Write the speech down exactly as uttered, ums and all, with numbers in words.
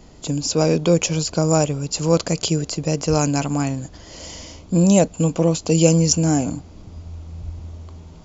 Будем свою дочь разговаривать. Вот какие у тебя дела, нормально. Нет, ну просто я не знаю.